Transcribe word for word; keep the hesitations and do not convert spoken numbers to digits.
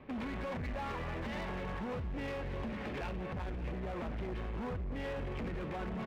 We go with that good news. Long time we are rocking good news. Give me the one